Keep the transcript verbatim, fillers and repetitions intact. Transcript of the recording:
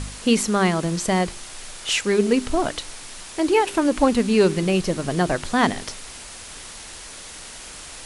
He smiled and said, "Shrewdly put, and yet from the point of view of the native of another planet."